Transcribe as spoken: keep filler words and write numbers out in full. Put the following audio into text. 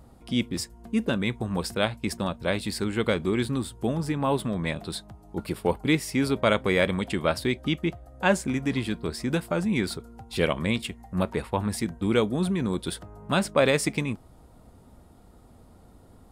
equipes e também por mostrar que estão atrás de seus jogadores nos bons e maus momentos. O que for preciso para apoiar e motivar sua equipe, as líderes de torcida fazem isso. Geralmente, uma performance dura alguns minutos, mas parece que nem